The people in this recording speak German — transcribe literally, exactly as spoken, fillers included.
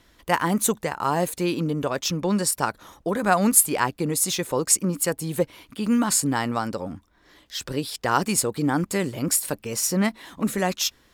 Der Einzug der AfD in den Deutschen Bundestag oder bei uns die Eidgenössische Volksinitiative gegen Masseneinwanderung. Spricht da die sogenannte längst vergessene und vielleicht